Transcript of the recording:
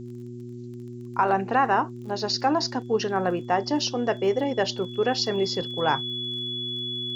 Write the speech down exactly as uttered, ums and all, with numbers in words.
A l'entrada, les escales que pugen a l'habitatge són de pedra i d'estructura semicircular.